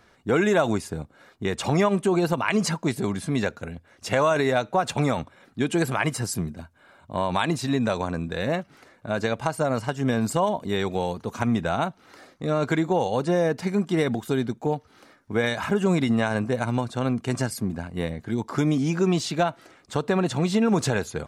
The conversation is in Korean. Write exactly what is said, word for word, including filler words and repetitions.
열리라고 있어요. 예, 정영 쪽에서 많이 찾고 있어요. 우리 수미 작가를. 재활의학과 정영. 이쪽에서 많이 찾습니다. 어, 많이 질린다고 하는데, 아, 제가 파스 하나 사주면서, 예, 요거 또 갑니다. 어, 그리고 어제 퇴근길에 목소리 듣고, 왜 하루 종일 있냐 하는데, 아, 뭐, 저는 괜찮습니다. 예. 그리고 금이, 이금희 씨가 저 때문에 정신을 못 차렸어요.